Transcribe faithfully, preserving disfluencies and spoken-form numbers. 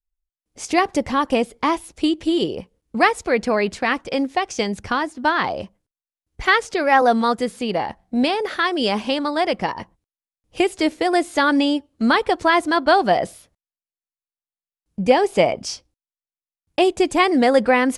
Streptococcus S P P, respiratory tract infections caused by Pasteurella multicida, Mannheimia hemolytica, Histophilus somni, Mycoplasma bovis. Dosage: eight to ten milligrams